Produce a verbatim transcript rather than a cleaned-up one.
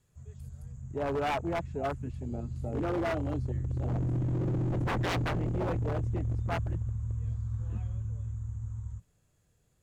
Yeah, we, are, we actually are fishing most. So. We know we got a moose here, so. Hey, do you like to landscape this property?